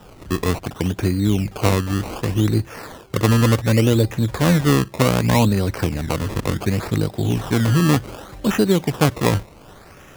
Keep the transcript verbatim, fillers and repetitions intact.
sikumtaji umtaji Swahili na pamoja na tunaendelea, lakini tuanze kwa maoni ya Wakenya ambao wanatoka nchini Australia kuhusu umuhimu wa sheria kufuatwa